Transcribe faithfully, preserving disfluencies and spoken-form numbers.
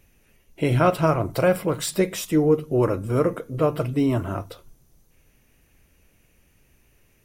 Hy hat har in treflik stik stjoerd oer it wurk dat er dien hat.